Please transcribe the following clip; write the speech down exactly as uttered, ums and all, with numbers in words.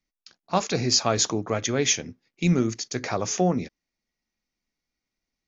After his high school graduation, he moved to California.